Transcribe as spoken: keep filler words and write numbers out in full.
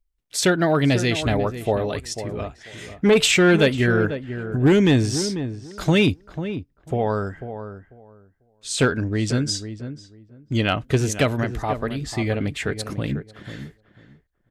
certain organization, certain organization I work for I work likes for to uh, make sure, that, your sure that your room is, room is clean, clean for, for certain reasons, certain reasons, you know, because it's, you know, government, property, government property, so you got to make sure it's clean. Sure it's clean.